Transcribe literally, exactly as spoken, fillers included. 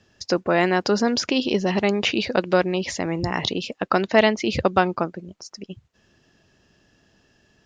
Vystupuje na tuzemských i zahraničních odborných seminářích a konferencích o bankovnictví.